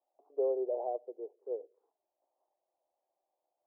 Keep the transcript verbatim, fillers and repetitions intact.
responsibility they have for this church.